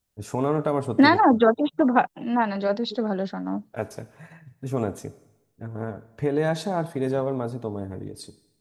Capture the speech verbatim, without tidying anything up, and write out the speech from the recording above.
শোনানোটা আমার সত্যি না খুব না, ভালো। যথেষ্ট ভা- না না, যথেষ্ট ভালো শোনাও। আচ্ছা, শোনাচ্ছি। আহ, ফেলে আসা আর ফিরে যাওয়ার মাঝে তোমায় হারিয়েছি।